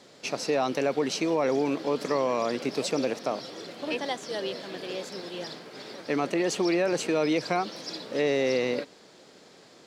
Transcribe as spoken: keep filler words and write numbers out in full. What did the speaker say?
Ya sea ante la policía o alguna otra institución del Estado. ¿Cómo está la Ciudad Vieja en materia de seguridad? En materia de seguridad, la Ciudad Vieja... Eh,